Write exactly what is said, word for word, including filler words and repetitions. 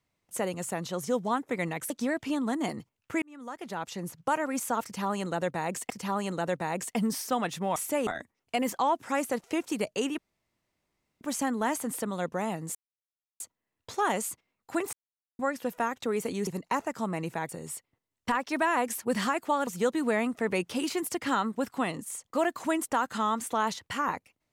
Setting essentials you'll want for your next, like European linen, premium luggage options, buttery soft Italian leather bags, Italian leather bags, and so much more. Saver, and is all priced at fifty to eighty percent less than similar brands. Plus, Quince works with factories that use even ethical manufacturers. Pack your bags with high quality you'll be wearing for vacations to come with Quince. Go to quince.com slash pack